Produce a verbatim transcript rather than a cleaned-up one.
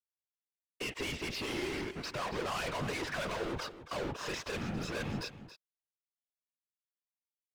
it's easy to start relying on these kind of old, old systems and